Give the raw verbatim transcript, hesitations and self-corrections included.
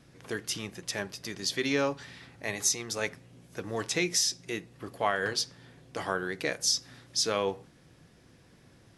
thirteenth attempt to do this video, and it seems like the more takes it requires, the harder it gets. So